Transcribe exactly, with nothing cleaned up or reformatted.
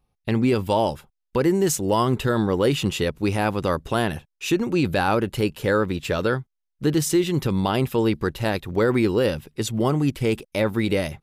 and we evolve. But in this long-term relationship we have with our planet, shouldn't we vow to take care of each other? The decision to mindfully protect where we live is one we take every day.